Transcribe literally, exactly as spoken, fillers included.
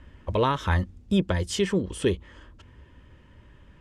亚伯拉罕一百七十五岁，